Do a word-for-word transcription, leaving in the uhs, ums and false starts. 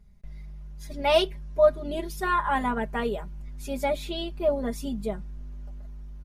Snake pot unir-se a la batalla, si és així que ho desitja.